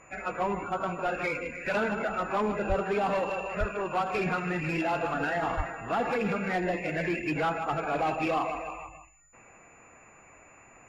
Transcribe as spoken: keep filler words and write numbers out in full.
Account खत्म करके current account कर दिया हो, फिर तो वाकई हमने मीलाद मनाया, वाकई हमने अल्लाह के नबी की जात का हक अदा किया।